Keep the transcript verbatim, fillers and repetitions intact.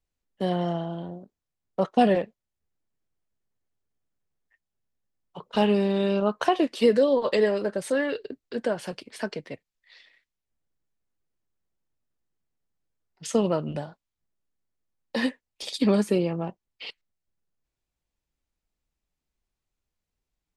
ああ、わかる。わかる。わかるけど、え、でもなんかそういう歌は避け避けてる。そうなんだ。聞きません、やばい。